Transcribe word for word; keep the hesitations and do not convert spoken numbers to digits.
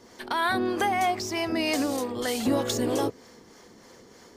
Anteeksi minulle juoksin loppuun.